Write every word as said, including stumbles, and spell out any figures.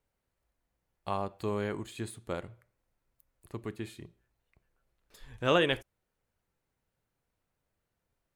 A to je určitě super. To potěší. Hele, jinak